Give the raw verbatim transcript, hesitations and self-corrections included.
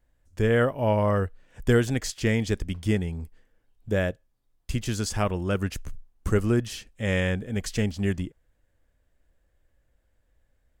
There are there is an exchange at the beginning that teaches us how to leverage p- privilege, and an exchange near the